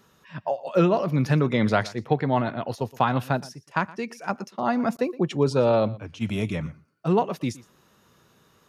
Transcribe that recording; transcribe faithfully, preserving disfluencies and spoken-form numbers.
A lot of Nintendo games, actually. Pokemon and also Final Fantasy Tactics at the time, I think, which was a... A G B A game. A lot of these